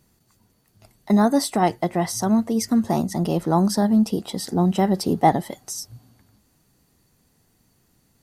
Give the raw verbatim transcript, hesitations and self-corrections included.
Another strike addressed some of these complaints and gave long-serving teachers longevity benefits.